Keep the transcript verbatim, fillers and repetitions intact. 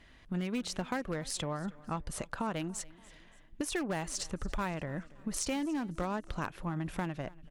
When they reached the hardware store, opposite Cotting's, Mister West, the proprietor, was standing on the broad platform in front of it,